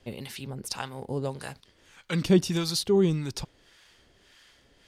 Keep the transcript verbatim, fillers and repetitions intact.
in a few months' time or, or longer. And Katie, there was a story in the